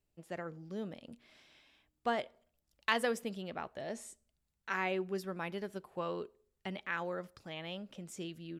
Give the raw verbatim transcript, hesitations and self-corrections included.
that are looming. But as I was thinking about this, I was reminded of the quote, "An hour of planning can save you